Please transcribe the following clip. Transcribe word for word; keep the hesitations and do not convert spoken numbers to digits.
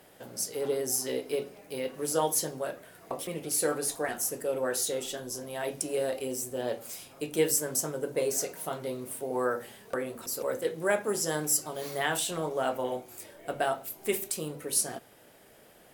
It is it it results in what community service grants that go to our stations, and the idea is that it gives them some of the basic funding for and so forth. It represents on a national level about fifteen percent